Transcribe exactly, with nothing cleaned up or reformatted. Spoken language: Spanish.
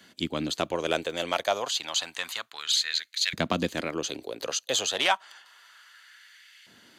y cuando está por delante en el marcador, si no sentencia, pues es ser capaz de cerrar los encuentros. Eso sería